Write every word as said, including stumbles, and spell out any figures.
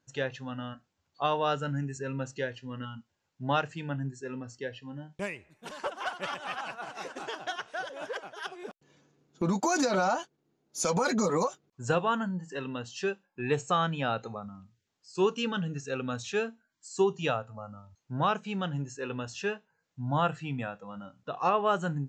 क्या छ वनान आवाजन हंदिस इल्मस क्या छ वनान मार्फीमन हंदिस इल्मस क्या छ वनान रुको जरा सबर करो जबान हंदिस इल्मस छ लिसानियात वनान सोतीमन हंदिस इल्मस छ सोतियात वनान मार्फीमन हंदिस इल्मस छ मार्फीमियात वनान तो आवाजन